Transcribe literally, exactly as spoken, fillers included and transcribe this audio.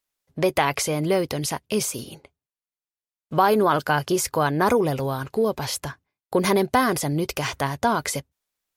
vetääkseen löytönsä esiin. Vainu alkaa kiskoa naruleluaan kuopasta, kun hänen päänsä nytkähtää taakse